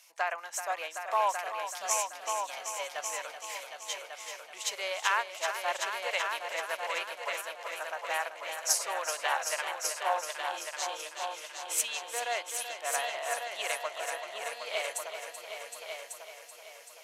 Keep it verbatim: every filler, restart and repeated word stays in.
Contare una storia in poche, pochissime niente, è davvero difficile. Riuscire anche a far ridere un'impresa poi che può essere portata a termine solo da veramente pochi geni. Silver, per dire qualcosa di lui, è